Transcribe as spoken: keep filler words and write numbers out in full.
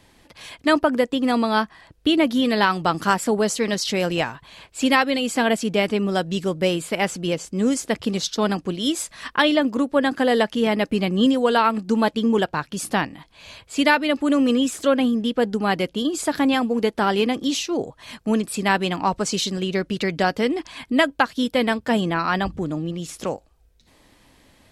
ng pagdating ng mga pinaghinalaang bangka sa Western Australia. Sinabi ng isang residente mula Beagle Bay sa S B S News na kinestyon ng pulis ang ilang grupo ng kalalakihan na pinaniniwalaang dumating mula Pakistan. Sinabi ng punong ministro na hindi pa dumadating sa kanyang buong detalye ng issue. Ngunit sinabi ng opposition leader Peter Dutton, nagpakita ng kahinaan ng punong ministro.